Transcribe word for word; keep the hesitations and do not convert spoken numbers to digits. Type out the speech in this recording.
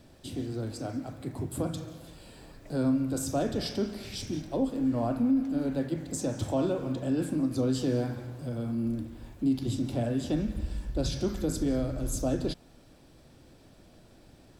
wie soll ich sagen, abgekupfert. Das zweite Stück spielt auch im Norden. Da gibt es ja Trolle und Elfen und solche ähm, niedlichen Kerlchen. Das Stück, das wir als zweites